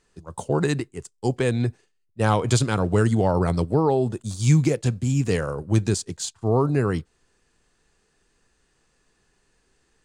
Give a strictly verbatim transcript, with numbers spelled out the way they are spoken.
recorded, it's open. Now, it doesn't matter where you are around the world, you get to be there with this extraordinary